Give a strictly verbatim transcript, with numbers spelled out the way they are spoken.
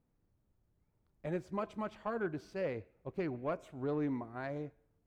And it's much, much harder to say, okay, what's really my